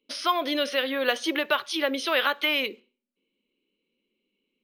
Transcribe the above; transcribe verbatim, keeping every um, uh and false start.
Sang, Dino sérieux, la cible est partie, la mission est ratée.